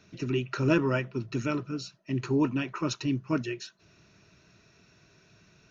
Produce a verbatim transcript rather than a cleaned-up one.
Actively collaborate with developers and coordinate cross-team projects.